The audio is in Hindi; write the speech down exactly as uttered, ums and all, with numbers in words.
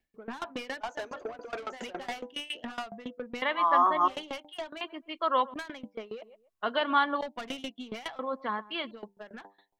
हाँ, मेरा भी हाँ कंसर्न सहमत हूँ तुम्हारी बात इसी से, तरह का है कि हाँ, बिल्कुल मेरा भी हाँ कंसर्न हाँ यही है कि हमें किसी को रोकना नहीं चाहिए। अगर मान लो वो पढ़ी लिखी है और वो चाहती है जॉब करना,